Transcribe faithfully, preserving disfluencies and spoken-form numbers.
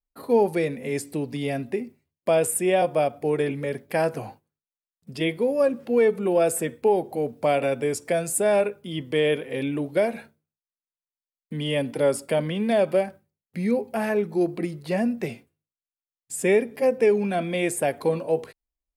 joven estudiante paseaba por el mercado. Llegó al pueblo hace poco para descansar y ver el lugar. Mientras caminaba, vio algo brillante. Cerca de una mesa con objetos